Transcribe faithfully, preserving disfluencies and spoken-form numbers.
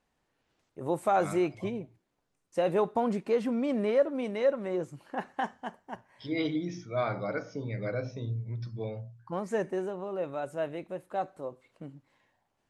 Eu vou fazer Ah, aqui. Você vai ver o pão de queijo mineiro, mineiro mesmo. que é isso? Ah, agora sim, agora sim. Muito bom. Com certeza eu vou levar. Você vai ver que vai ficar top.